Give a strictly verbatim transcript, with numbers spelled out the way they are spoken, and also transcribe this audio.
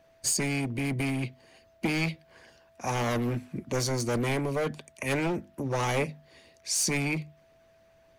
C B B P. Um, this is the name of it, N Y C